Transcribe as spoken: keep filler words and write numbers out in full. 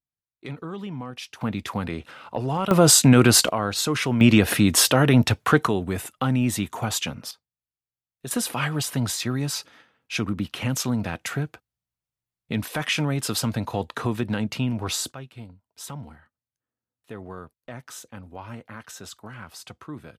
In early March twenty twenty, a lot of us noticed our social media feeds starting to prickle with uneasy questions. Is this virus thing serious? Should we be canceling that trip? Infection rates of something called COVID nineteen were spiking somewhere. There were X and Y axis graphs to prove it.